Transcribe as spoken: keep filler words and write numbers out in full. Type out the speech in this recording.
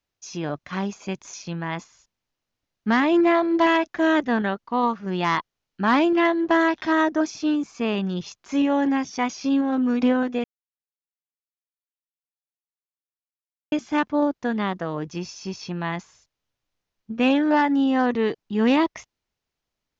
値を解説します。マイナンバーカードの交付やマイナンバーカード申請に必要な写真を無料でサポートなどを実施します。電話による予約